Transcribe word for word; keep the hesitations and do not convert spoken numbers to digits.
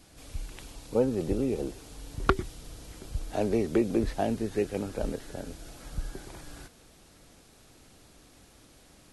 What is it difficult? And these big, big scientists, they cannot understand.